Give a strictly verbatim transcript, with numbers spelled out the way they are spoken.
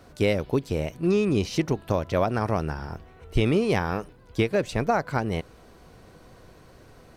게 고게 니니 시죽도 저와 나로나 대미양 개급 생다카네